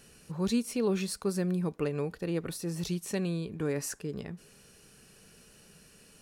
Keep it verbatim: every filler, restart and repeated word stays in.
hořící ložisko zemního plynu, který je prostě zřícený do jeskyně.